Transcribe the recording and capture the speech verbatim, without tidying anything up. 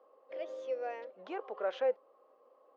Красивая. Герб украшает